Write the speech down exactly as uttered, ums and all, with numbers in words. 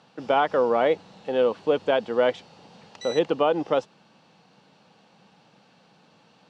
back or right, and it'll flip that direction. So hit the button, press